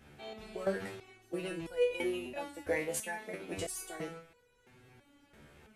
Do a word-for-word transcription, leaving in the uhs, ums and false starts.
work. We didn't play any of the greatest record. We just started